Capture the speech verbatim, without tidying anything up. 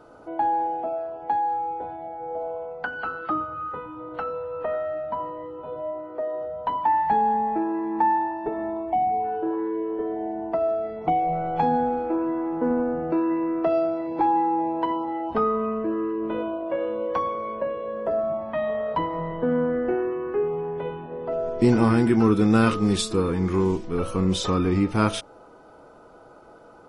این آهنگ مورد نقد نیست، این رو به خانم صالحی پخش